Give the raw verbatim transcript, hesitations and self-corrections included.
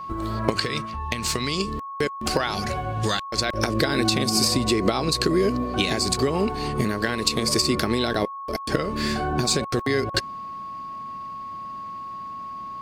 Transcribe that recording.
Okay, and for me, very proud. Right. Because I, I've gotten a chance to see J Balvin's career yeah. as it's grown, and I've gotten a chance to see Camila, her, as her career